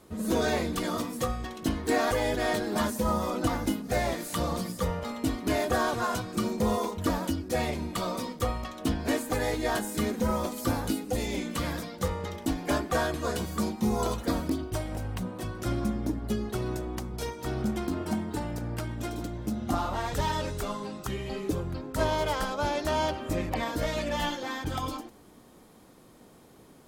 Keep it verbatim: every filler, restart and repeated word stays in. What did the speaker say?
Sueños de arena en las olas, besos me daba tu boca. Tengo estrellas y rosas, niña, cantando en Fukuoka. Pa' bailar contigo, para bailar, que me alegra la noche.